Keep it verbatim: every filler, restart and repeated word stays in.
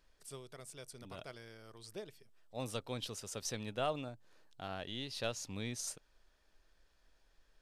целую трансляцию на да. портале Русдельфи. Он закончился совсем недавно, а, и сейчас мы с